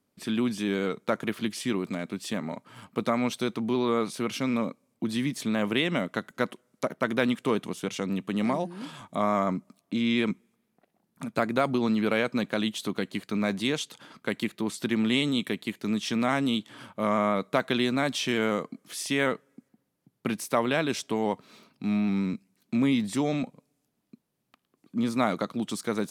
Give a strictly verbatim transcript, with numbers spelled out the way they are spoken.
эти люди так рефлексируют на эту тему, потому что это было совершенно удивительное время, как, как тогда никто этого совершенно не понимал, mm-hmm. а, и тогда было невероятное количество каких-то надежд, каких-то устремлений, каких-то начинаний. А, так или иначе, все представляли, что м- мы идем, не знаю, как лучше сказать,